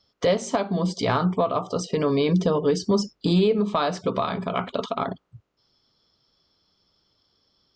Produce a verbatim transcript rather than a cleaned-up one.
Deshalb muss die Antwort auf das Phänomen Terrorismus ebenfalls globalen Charakter tragen.